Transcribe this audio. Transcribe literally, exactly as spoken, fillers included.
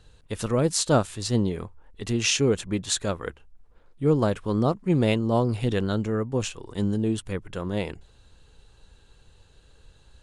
If the right stuff is in you, it is sure to be discovered. Your light will not remain long hidden under a bushel in the newspaper domain.